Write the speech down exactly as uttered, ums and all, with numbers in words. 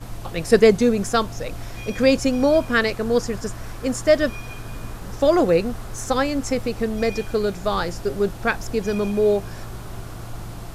So they're doing something and creating more panic and more seriousness instead of following scientific and medical advice that would perhaps give them a more